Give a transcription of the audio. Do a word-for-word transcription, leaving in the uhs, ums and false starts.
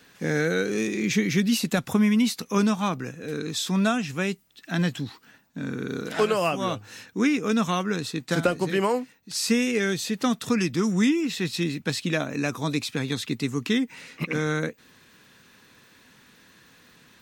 euh, je, je dis c'est un Premier ministre honorable. Euh, son âge va être un atout. Euh, honorable. Fois, oui, honorable. C'est un, c'est un compliment. C'est, c'est, euh, c'est entre les deux. Oui, c'est, c'est parce qu'il a la grande expérience qui est évoquée. Euh,